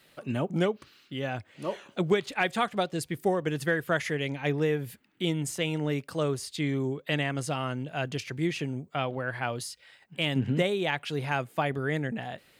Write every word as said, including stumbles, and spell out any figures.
Nope. Nope. Yeah. Nope. Which I've talked about this before, but it's very frustrating. I live insanely close to an Amazon uh, distribution uh, warehouse, and mm-hmm. they actually have fiber internet.